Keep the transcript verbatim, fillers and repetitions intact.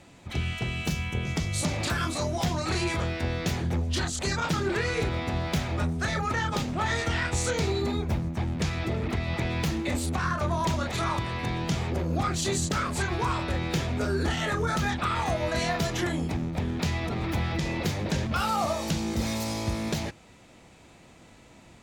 Sometimes I wanna leave, just give up and leave, but they will never play that scene. In spite of all the talking, once she starts and walking, the lady will be all they ever dream. Oh,